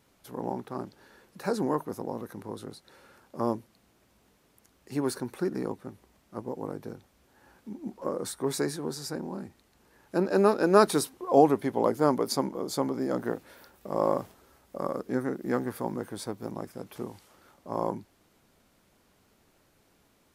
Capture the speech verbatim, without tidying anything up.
for a long time. It hasn't worked with a lot of composers. Um, he was completely open about what I did. Uh, Scorsese was the same way. And, and, not, and not just older people like them, but some, some of the younger, uh, uh, younger, younger filmmakers have been like that too. Um,